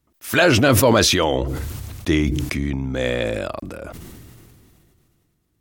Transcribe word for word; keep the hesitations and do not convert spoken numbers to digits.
Flash d'information. T'es qu'une merde.